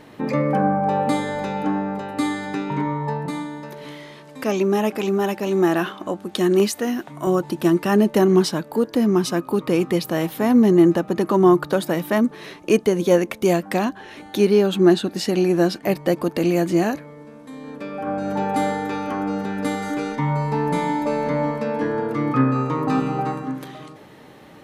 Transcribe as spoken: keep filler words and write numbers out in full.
Καλημέρα, καλημέρα, καλημέρα. Όπου κι αν είστε, ό,τι κι αν κάνετε, αν μας ακούτε, μας ακούτε είτε στα εφ εμ ενενήντα πέντε κόμμα οκτώ στα εφ εμ, είτε διαδικτυακά, κυρίως μέσω της σελίδας ερτέκο τελεία τζι άρ.